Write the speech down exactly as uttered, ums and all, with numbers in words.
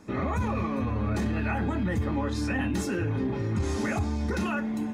Oh, that would make more sense. Uh, well, good luck.